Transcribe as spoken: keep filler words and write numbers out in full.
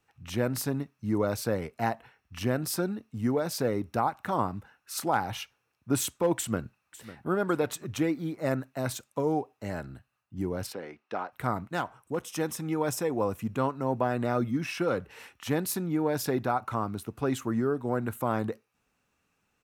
Jensen U S A at jensenusa.com slash the spokesman. Remember, that's J E N S O N U S A dot com. Now, what's Jensen U S A? Well, if you don't know by now, you should. Jensen U S A dot com is the place where you're going to find